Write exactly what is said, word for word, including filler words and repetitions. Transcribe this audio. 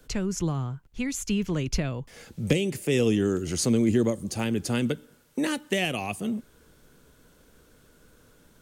Toe's Law. Here's Steve Leto. Bank failures are something we hear about from time to time, but not that often.